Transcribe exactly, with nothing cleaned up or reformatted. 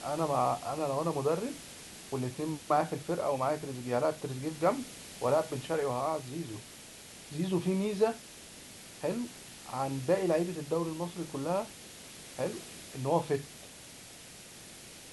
انا مع انا لو انا مدرب والاتنين معايا في الفرقه ومعايا تريزيجيه، هلاعب تريزيجيه في جنب ولاعب بن شرقي وهقعد زيزو. زيزو فيه ميزه حلو عن باقي لعيبه الدوري المصري كلها، حلو، ان هو فت.